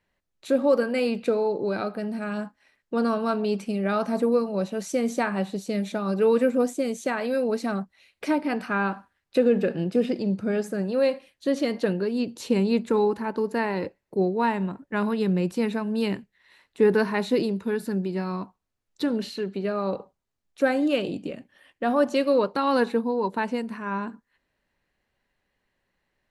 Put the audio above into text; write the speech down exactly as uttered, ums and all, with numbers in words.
之后的那一周，我要跟他 one on one meeting，然后他就问我说线下还是线上，就我就说线下，因为我想看看他这个人，就是 in person，因为之前整个一前一周他都在国外嘛，然后也没见上面，觉得还是 in person 比较正式，比较专业一点。然后结果我到了之后，我发现他